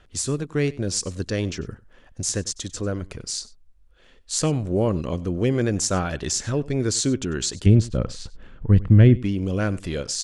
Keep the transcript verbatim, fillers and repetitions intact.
he saw the greatness of the danger and said to Telemachus, "Some one of the women inside is helping the suitors against us, or it may be Melanthius,